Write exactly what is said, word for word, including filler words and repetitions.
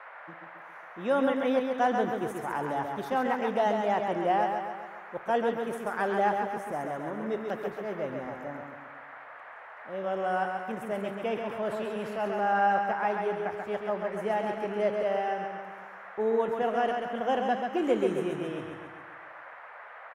يوم العيد قلبك يصفى الله كشون عيدان ليات الله وقلبك يصفى الله في السلام ومن يبقى كل شيء بيناتهم. اي والله كل سنه كيف خوشي ان شاء الله تعيد بحشيقه وبعزياني كليتهم وفي الغرب في الغربه كل اللي يزيدين